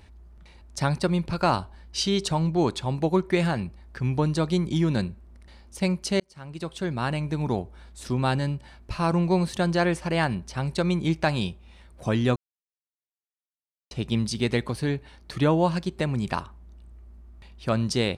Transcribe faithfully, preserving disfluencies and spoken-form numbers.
장점 인파가 시 정부 전복을 꾀한 근본적인 이유는 생체 장기 적출 만행 등으로 수많은 파룬궁 수련자를 살해한 장점인 일당이 권력을 책임지게 될 것을 두려워하기 때문이다. 현재